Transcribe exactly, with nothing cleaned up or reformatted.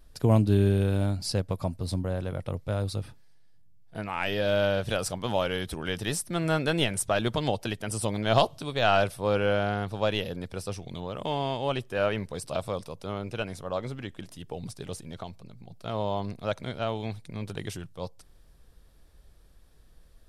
Hvordan du ser på kampen som ble levert der oppe, Josef? Nei, fredagskampen var utrolig trist, men den, den gjenspeiler jo på en måte litt den sesongen vi har hatt, hvor vi er for, for varierende i prestasjonene våre, og, og litt det jeg var inne på i sted i forhold til at i treningshverdagen så bruker vi litt tid på å omstille oss inn i kampene på en måte, og, og det, er ikke noe, det er jo ikke noe til å legge skjul på at